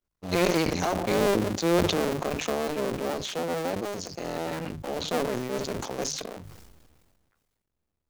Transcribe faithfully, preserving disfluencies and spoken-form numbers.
They help you to, to control your blood sugar levels and also reduce the cholesterol.